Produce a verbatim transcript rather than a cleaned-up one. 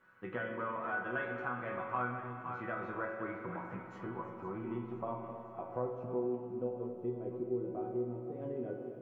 The game, well, uh, the Leighton Town game at home, obviously that was a referee from, I think, two or three leagues above. Approachable, not didn't make it all about him. I think, and you know,